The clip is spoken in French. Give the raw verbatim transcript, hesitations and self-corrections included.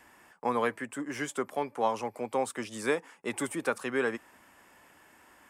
On aurait pu tout juste prendre pour argent comptant ce que je disais et tout de suite attribuer la victoire.